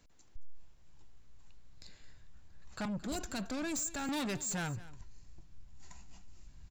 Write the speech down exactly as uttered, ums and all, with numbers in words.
компот который становится